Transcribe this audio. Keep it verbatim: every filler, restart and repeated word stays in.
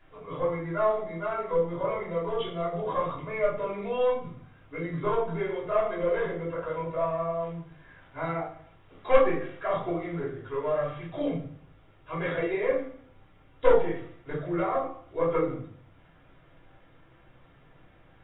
בכל מדינה ומדינה לנהוג בכל המנהגות שנהגו חכמי התלמוד ולגזור גזירותם וללכת בתקנותם. הקודקס, כך קוראים לזה, כלומר הסיכום המחייב תוקף לכולם הוא התלמוד.